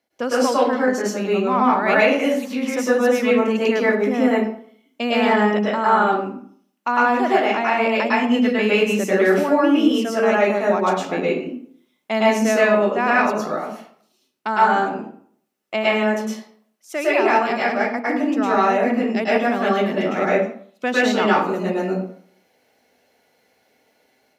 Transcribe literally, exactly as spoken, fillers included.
That's the whole purpose of being a mom, right? Is you're supposed to be able to take care of your kid. And um, I couldn't. I, I needed a babysitter for me so that I could watch my baby. And, and so that was rough. Um, and so, yeah, so, yeah like, I, I, I couldn't drive. I, couldn't, I definitely couldn't drive. Especially, especially not with him in the...